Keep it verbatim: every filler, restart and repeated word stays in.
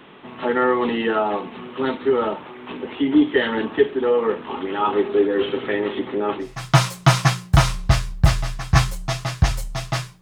I remember when he uh, went to a, a T V camera and tipped it over. I mean, obviously there's the famous you cannot be...